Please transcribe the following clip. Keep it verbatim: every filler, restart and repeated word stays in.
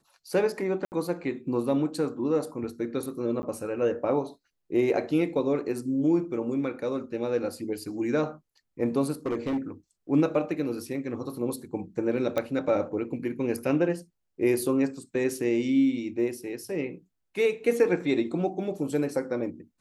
¿Sabes que hay otra cosa que nos da muchas dudas con respecto a eso, tener una pasarela de pagos? Eh, aquí en Ecuador es muy, pero muy marcado el tema de la ciberseguridad. Entonces, por ejemplo, una parte que nos decían que nosotros tenemos que tener en la página para poder cumplir con estándares eh, son estos P S I, D S S. ¿Qué, qué se refiere y cómo, cómo funciona exactamente?